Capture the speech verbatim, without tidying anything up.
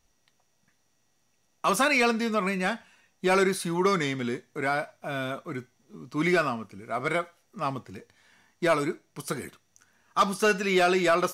അവസാനം ഇയാളെന്ത് ചെയ്യുമെന്ന് പറഞ്ഞു കഴിഞ്ഞാൽ ഇയാളൊരു സ്യൂഡോ നെയിമിൽ ഒരു ഒരു തൂലികാനാമത്തിൽ ഒരു അപരനാമത്തിൽ ഇയാളൊരു പുസ്തകം എഴുതും. ആ പുസ്തകത്തിൽ ഇയാൾ ഇയാളുടെ